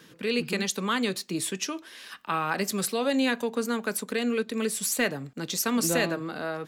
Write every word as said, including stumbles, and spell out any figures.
Prilike mm-hmm. nešto manje od tisuću, a recimo Slovenija, koliko znam, kad su krenuli, imali su sedam. Znači samo da. sedam uh,